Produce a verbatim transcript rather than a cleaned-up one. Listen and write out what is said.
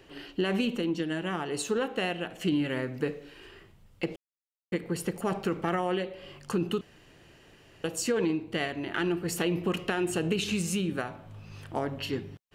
la vita in generale sulla terra finirebbe. E per queste quattro parole, con tutte le relazioni interne, hanno questa importanza decisiva oggi.